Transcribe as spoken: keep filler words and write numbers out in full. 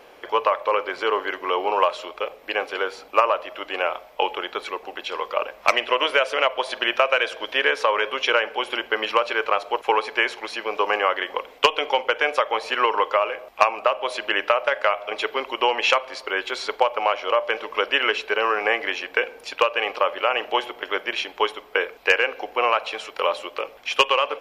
Cota actuală de zero virgulă unu la sută, bineînțeles la latitudinea autorităților publice locale. Am introdus de asemenea posibilitatea de scutire sau reducerea impozitului pe mijloace de transport folosite exclusiv în domeniul agricol. Tot în competența consiliilor locale am dat posibilitatea ca, începând cu două mii șaptesprezece, să se poată majora pentru clădirile și terenurile neîngrijite, situate în intravilan, impozitul pe clădiri și impozitul pe teren cu până la cinci sute la sută și totodată